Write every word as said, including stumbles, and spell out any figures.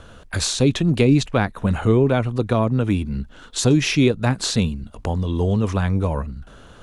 As Satan gazed back when hurled out of the Garden of Eden, so she at that scene upon the lawn of Llangorren.